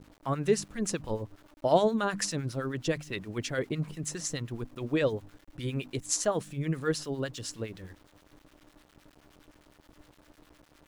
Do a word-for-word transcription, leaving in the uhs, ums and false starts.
On this principle, all maxims are rejected which are inconsistent with the will being itself universal legislator.